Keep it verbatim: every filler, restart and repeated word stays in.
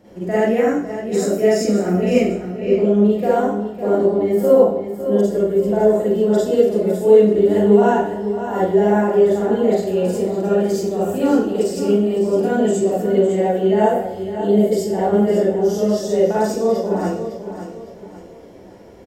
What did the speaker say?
y social, sino también económica. Cuando comenzó, nuestro principal objetivo es cierto que fue, en primer lugar, ayudar a aquellas familias que se encontraban en situación y que se siguen encontrando en situación de vulnerabilidad y necesitaban de recursos eh, básicos como hay.